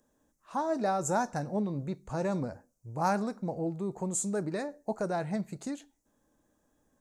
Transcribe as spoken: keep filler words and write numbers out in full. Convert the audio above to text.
Hala zaten onun bir para mı, varlık mı olduğu konusunda bile o kadar hemfikir